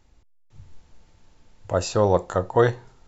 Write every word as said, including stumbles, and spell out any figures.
поселок какой